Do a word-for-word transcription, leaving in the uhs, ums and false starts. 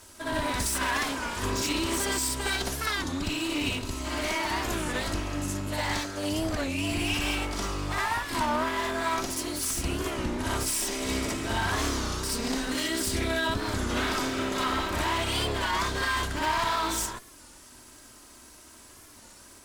Jesus paid for me. Friends gladly waiting. Oh, I long to see him. I'll say goodbye to this room. I'm riding on my clouds.